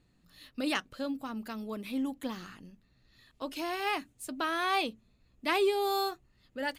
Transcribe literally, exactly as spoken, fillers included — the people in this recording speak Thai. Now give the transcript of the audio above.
ไม่อยากเพิ่มความกังวลให้ลูกหลานโอเคสบายได้อยู่เวลา